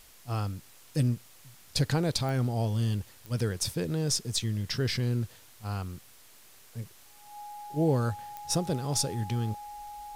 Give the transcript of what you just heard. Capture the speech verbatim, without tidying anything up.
Um, and to kind of tie them all in, whether it's fitness, it's your nutrition, um, or something else that you're doing